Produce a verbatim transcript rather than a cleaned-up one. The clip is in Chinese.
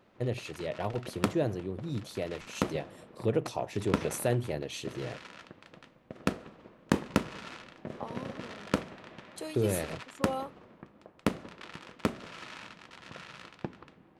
的时间，然后评卷子用一天的时间，合着考试就是三天的时间。哦，就意思是说，